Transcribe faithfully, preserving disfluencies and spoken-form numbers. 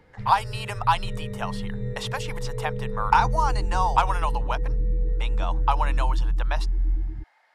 I need him. I need details here, especially if it's attempted murder. I want to know. I want to know the weapon. Bingo. I want to know, is it a domestic...